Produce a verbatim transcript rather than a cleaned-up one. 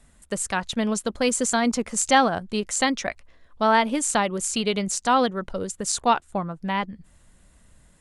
The Scotchman was the place assigned to Costello, the eccentric, while at his side was seated in stolid repose the squat form of Madden.